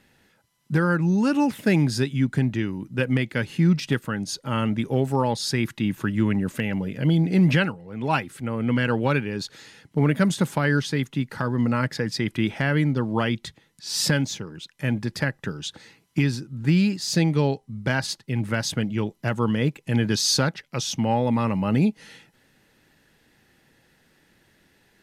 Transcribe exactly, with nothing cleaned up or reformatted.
There are little things that you can do that make a huge difference on the overall safety for you and your family. I mean, in general, in life, no, no matter what it is. But when it comes to fire safety, carbon monoxide safety, having the right sensors and detectors is the single best investment you'll ever make. And it is such a small amount of money